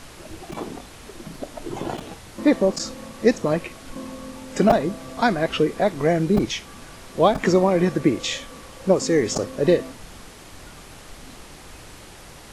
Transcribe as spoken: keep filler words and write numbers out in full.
Hey folks, it's Mike. Tonight, I'm actually at Grand Beach. Why? Because I wanted to hit the beach. No, seriously, I did.